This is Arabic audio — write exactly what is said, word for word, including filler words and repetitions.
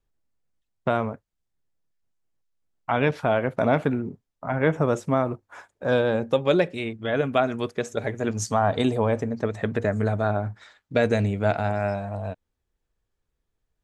فاهمك. عارفها عارفها انا عارف ال... عارفها بسمع له. أه طب بقول لك ايه، بعيدا بقى عن البودكاست والحاجات اللي بنسمعها، ايه الهوايات اللي انت بتحب تعملها بقى؟ بدني بقى.